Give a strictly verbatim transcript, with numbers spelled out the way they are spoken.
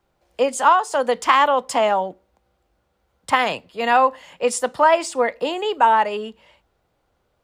It's also the tattletale tank, you know. It's the place where anybody